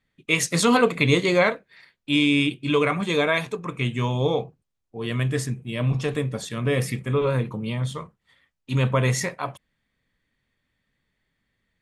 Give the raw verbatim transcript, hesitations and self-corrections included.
Es, eso es a lo que quería llegar y, y logramos llegar a esto porque yo obviamente sentía mucha tentación de decírtelo desde el comienzo y me parece